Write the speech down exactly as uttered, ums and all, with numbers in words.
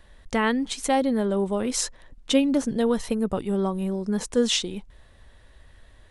Dan, she said in a low voice, Jane doesn't know a thing about your long illness, does she?